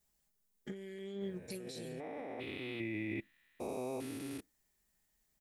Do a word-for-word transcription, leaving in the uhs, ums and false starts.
Hum, entendi.